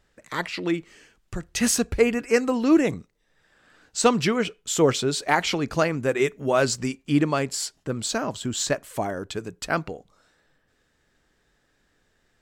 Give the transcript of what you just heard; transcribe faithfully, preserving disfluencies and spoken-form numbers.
actually participated in the looting. Some Jewish sources actually claim that it was the Edomites themselves who set fire to the temple.